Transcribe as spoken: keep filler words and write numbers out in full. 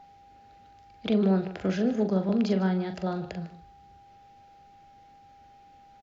ремонт пружин в угловом диване атланта